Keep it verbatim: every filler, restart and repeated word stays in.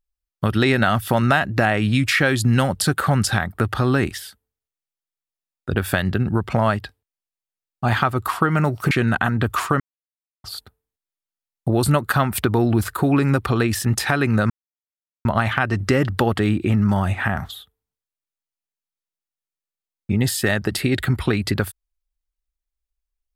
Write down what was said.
Oddly enough, on that day you chose not to contact the police. The defendant replied, I have a criminal conviction and a criminal past. I was not comfortable with calling the police and telling them I had a dead body in my house. Eunice said that he had completed a